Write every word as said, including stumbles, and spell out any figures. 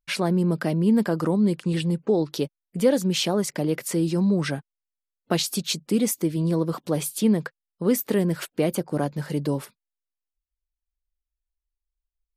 шла мимо камина к огромной книжной полке, где размещалась коллекция ее мужа. Почти четыреста виниловых пластинок, выстроенных в пять аккуратных рядов.